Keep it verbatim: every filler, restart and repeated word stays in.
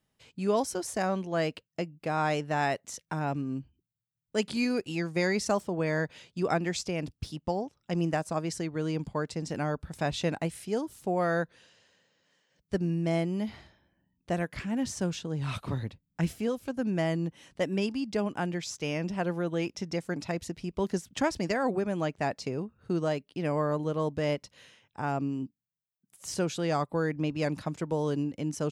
You also sound like a guy that, um, like you, you're very self-aware. You understand people. I mean, that's obviously really important in our profession. I feel for the men that are kind of socially awkward. I feel for the men that maybe don't understand how to relate to different types of people. Because trust me, there are women like that too, who like, you know, are a little bit um, socially awkward, maybe uncomfortable in, in social